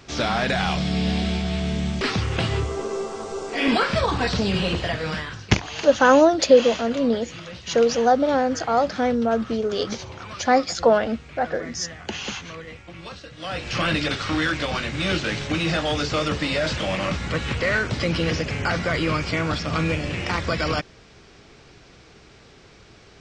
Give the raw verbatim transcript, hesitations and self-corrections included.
Side out. What's the one question you hate that everyone asks you? The following table underneath shows Lebanon's all-time rugby league try-scoring records. What's it like trying to get a career going in music when you have all this other B S going on? What they're thinking is like, I've got you on camera, so I'm going to act like I like